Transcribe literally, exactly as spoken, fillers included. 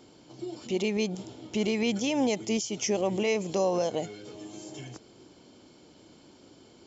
переведи, переведи мне тысячу рублей в доллары